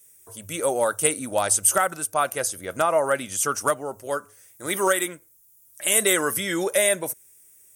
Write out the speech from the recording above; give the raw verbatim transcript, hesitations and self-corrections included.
B O R K E Y. Subscribe to this podcast if you have not already. Just search Rebel Report and leave a rating and a review. And before